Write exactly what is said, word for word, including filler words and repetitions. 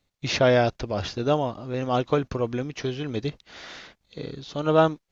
İş hayatı başladı ama benim alkol problemi çözülmedi. Ee, sonra ben